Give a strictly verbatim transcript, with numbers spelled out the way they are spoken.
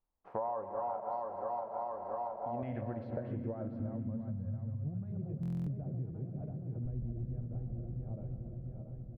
Ferrari, Ferrari, Ferrari, Ferrari, Ferrari. You need a really special driver to know most of it. Well, maybe just do that. Maybe if you have that, I don't know.